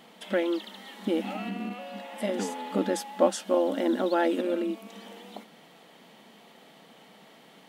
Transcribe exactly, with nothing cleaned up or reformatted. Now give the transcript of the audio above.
bring it as good as possible and away early.